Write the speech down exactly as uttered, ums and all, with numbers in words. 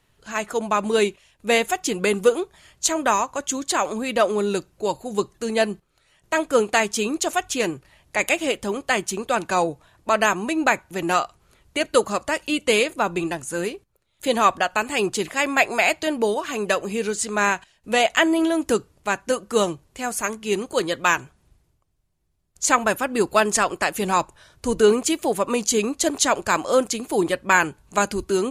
hai không ba không về phát triển bền vững, trong đó có chú trọng huy động nguồn lực của khu vực tư nhân, tăng cường tài chính cho phát triển, cải cách hệ thống tài chính toàn cầu, bảo đảm minh bạch về nợ, tiếp tục hợp tác y tế và bình đẳng giới. Phiên họp đã tán thành triển khai mạnh mẽ tuyên bố hành động Hiroshima về an ninh lương thực và tự cường theo sáng kiến của Nhật Bản. Trong bài phát biểu quan trọng tại phiên họp, Thủ tướng Chính phủ Phạm Minh Chính trân trọng cảm ơn Chính phủ Nhật Bản và Thủ tướng